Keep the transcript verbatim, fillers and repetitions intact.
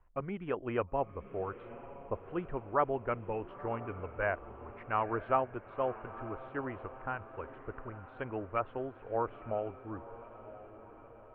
Immediately above the forts, the fleet of rebel gunboats joined in the battle, which now resolved itself into a series of conflicts between single vessels or small groups.